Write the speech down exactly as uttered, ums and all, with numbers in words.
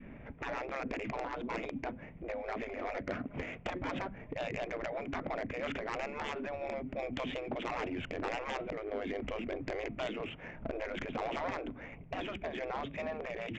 pagando la tarifa más bajita de una afiliado acá. ¿Qué pasa? Eh, te pregunta con aquellos que ganan más de uno punto cinco salarios, que ganan más de los novecientos veinte mil pesos de los que estamos hablando. Esos pensionados tienen derecho